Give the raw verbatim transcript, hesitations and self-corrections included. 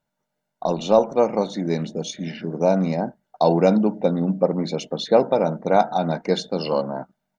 Els altres residents de Cisjordània hauran d'obtenir un permís especial per entrar en aquesta zona.